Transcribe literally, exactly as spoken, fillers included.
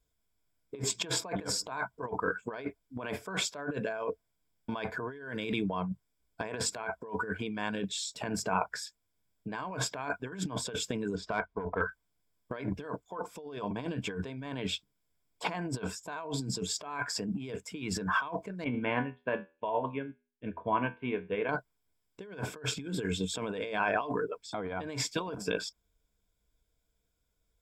it's just like a stockbroker, right? When I first started out my career in eighty-one, I had a stockbroker. He managed ten stocks. Now a stock, there is no such thing as a stockbroker, right? They're a portfolio manager. They manage tens of thousands of stocks and E F Ts. And how can they manage that volume and quantity of data? They were the first users of some of the A I algorithms. Oh, yeah. And they still exist.